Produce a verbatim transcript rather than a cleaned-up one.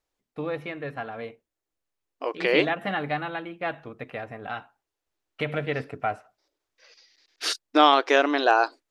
tú desciendes a la B. Ok. Y si el Arsenal gana la liga, tú te quedas en la A. ¿Qué prefieres que pase? No, quedarme en la A.